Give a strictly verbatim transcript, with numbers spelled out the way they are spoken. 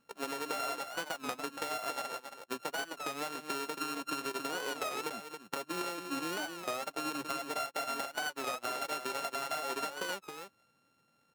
നിലവിലെ അവസ്ഥ സംബന്ധിച്ച് വിശദാംശങ്ങൾ സ്വീകരിച്ചിരുന്നു എന്തായാലും പ്രതിയെ ഇന്ന് കോടതിയിൽ ഹാജരാക്കാനുള്ള സാധ്യത വളരെ വിരളമാണ്. ഒരുപക്ഷെ